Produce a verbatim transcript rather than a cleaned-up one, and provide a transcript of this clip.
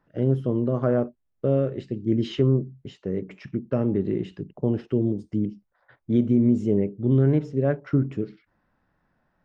En sonunda hayatta işte gelişim, işte küçüklükten beri işte konuştuğumuz dil, yediğimiz yemek, bunların hepsi birer kültür.